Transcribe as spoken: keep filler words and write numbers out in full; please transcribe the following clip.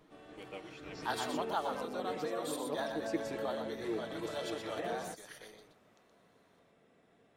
از شما تقاضا دارم بریم سوگند بدید کاری بدید کاری گذاشت شده است.